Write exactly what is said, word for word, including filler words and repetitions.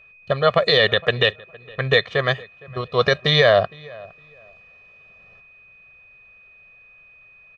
จำได้พระเอกเนี่ยเป็นเด็กเป็นเด็กใช่ไหมดูตัวเตี้ย